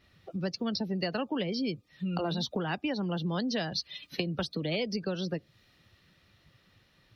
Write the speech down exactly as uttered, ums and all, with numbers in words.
vaig començar fent teatre al col·legi, mm. a les escolàpies, amb les monges, fent pastorets i coses de...